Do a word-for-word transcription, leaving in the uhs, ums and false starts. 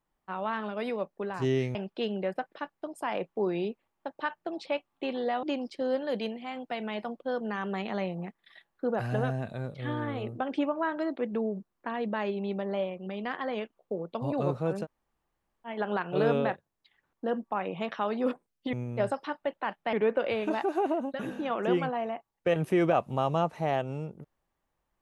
เวลาว่างแล้วก็อยู่กับกุหลาบจริงแต่งกิ่งเดี๋ยวสักพักต้องใส่ปุ๋ยสักพักต้องเช็คดินแล้วดินชื้นหรือดินแห้งไปไหมต้องเพิ่มน้ำไหมอะไรอย่างเงี้ยคือแบบอ่าแล้วแบบเออเออใช่บางทีว่างๆก็จะไปดูใต้ใบมีแมลงไหมนะอะไรอย่างเงี้ยโหต้องอ๋ออยู่กับเขาเออเข้าใจใช่หลังเอๆเริ่มแบบอเริ่มปล่อยให้เขาอยู่อยู่อืม เดี๋ยวสักพักไปตัดแต่งอยู่ด้วยตัวเองแล้วเริ่มเหี่ยว จเริ่ริงมอะไรแล้วเป็นฟิลแบบมาม่าแพน